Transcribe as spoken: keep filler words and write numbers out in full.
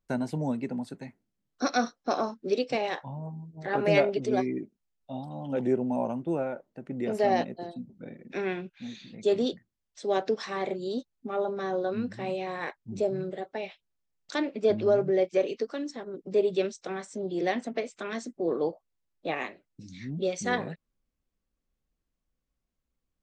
sana semua gitu maksudnya? Heeh, heeh. Jadi kayak Oh, berarti ramean nggak di gitulah. oh nggak di rumah orang tua, tapi di asrama Enggak. itu sampai. Mm. Oke, oke, Jadi oke. suatu hari malam-malam Mhm. kayak jam Mhm. berapa ya? Kan jadwal Mhm. belajar itu kan sam- dari jam setengah sembilan sampai setengah sepuluh, ya kan? Mhm. Biasa Iya.